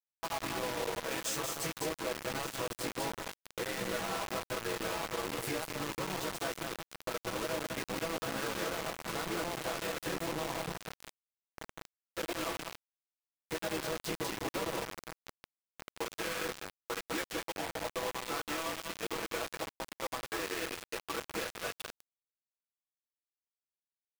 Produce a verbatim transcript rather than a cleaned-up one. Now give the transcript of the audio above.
el solsticio, el canal solsticio, la plaza de la provincia. Nos vamos hasta aquí para saludar a la diputada general de Araba, María González. Segundo. Segundo. ¿Qué tal eso, chicos? Diputado. Pues, eh, por ejemplo, como todos los años, yo creo que hace un poquito más de, de poder estar.